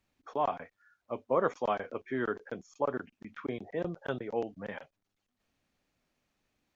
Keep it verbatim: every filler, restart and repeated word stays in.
reply, a butterfly appeared and fluttered between him and the old man.